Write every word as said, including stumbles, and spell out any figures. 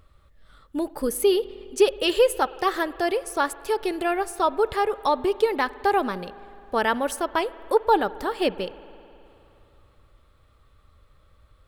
ମୁଁ ଖୁସି ଯେ ଏହି ସପ୍ତାହାନ୍ତରେ ସ୍ୱାସ୍ଥ୍ୟକେନ୍ଦ୍ରର ସବୁଠାରୁ ଅଭିଜ୍ଞ ଡାକ୍ତରମାନେ ପରାମର୍ଶ ପାଇଁ ଉପଲବ୍ଧ ହେବେ।